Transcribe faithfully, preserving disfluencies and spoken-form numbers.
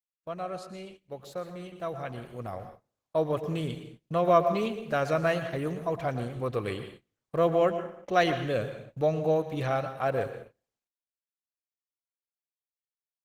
बनारसनि बक्सरनि दावहानि उनाव अवधनि नवाबनि दाजानाय हायुं आवथानि बदलै रबार्ट क्लाइभनो बंग, बिहार आरो